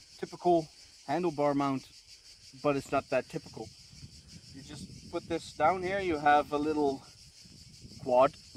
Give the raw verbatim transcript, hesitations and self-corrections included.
typical handlebar mount, but it's not that typical. You just put this down here, you have a little quad